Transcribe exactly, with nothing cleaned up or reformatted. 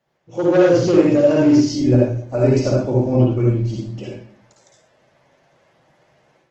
Progression est un imbécile avec sa profonde politique.